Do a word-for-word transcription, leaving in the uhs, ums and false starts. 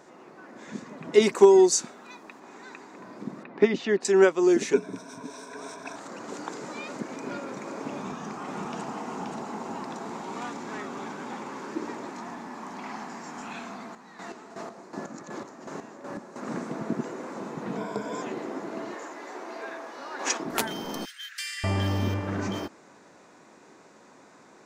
equals pea shooting revolution.